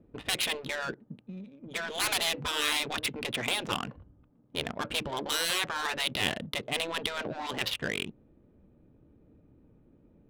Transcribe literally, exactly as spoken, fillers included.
fiction, you're you're limited by what you can get your hands on. You know, are people alive or are they dead? Did anyone do an oral history?